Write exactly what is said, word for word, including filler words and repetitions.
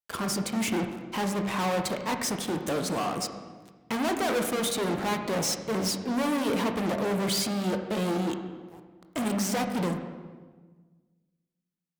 Constitution has the power to execute those laws. And what that refers to in practice is really helping to oversee a, an executive